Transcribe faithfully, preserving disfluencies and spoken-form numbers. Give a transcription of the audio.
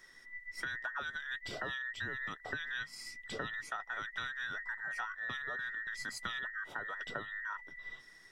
是大约停止了 previous turns out I would do the Amazon University Stella I got turned out.